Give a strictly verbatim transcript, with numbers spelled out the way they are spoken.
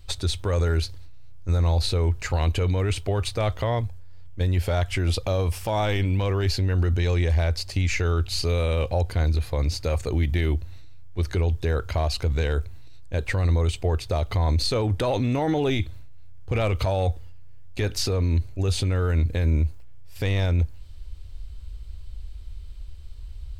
Justice Brothers, and then also Toronto Motorsports dot com, manufacturers of fine motor racing memorabilia, hats, t-shirts, uh, all kinds of fun stuff that we do with good old Derek Koska there at Toronto Motorsports dot com. So Dalton, normally put out a call, get some listener and, and fan